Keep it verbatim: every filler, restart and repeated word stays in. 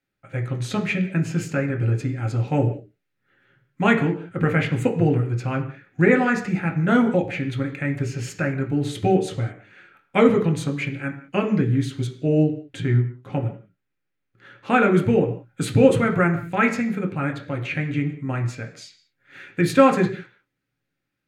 their consumption and sustainability as a whole. Michael, a professional footballer at the time, realised he had no options when it came to sustainable sportswear. Overconsumption and underuse was all too common. Hilo was born, a sportswear brand fighting for the planet by changing mindsets. They started